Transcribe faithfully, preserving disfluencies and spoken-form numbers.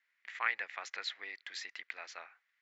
Find the fastest way to City Plaza.